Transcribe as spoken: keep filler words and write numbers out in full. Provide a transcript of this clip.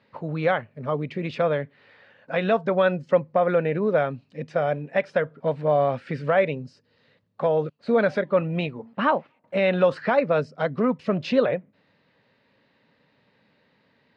who we are and how we treat each other. I love the one from Pablo Neruda. It's an excerpt of uh, his writings called Suban a ser conmigo. Wow. And Los Jaivas, a group from Chile,